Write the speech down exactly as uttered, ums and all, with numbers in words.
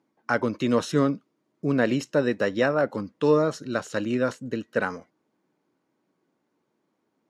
A continuación, una lista detallada con todas las salidas del tramo.